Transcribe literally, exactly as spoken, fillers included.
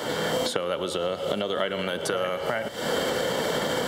So that was uh, another item that uh, right.